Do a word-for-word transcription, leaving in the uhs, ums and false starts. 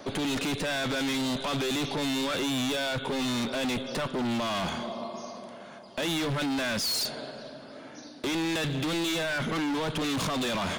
الكتاب من قبلكم وإياكم أن اتقوا الله. أيها الناس، إن الدنيا حلوة خضرة،